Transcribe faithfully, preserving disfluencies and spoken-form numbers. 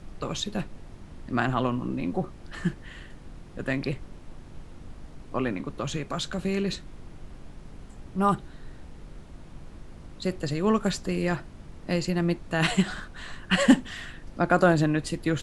katsoa sitä. Ja mä en halunnut niinku jotenkin, oli niinku tosi paska fiilis. No, sitten se julkaistiin ja ei siinä mitään. Mä katsoin sen nyt sit just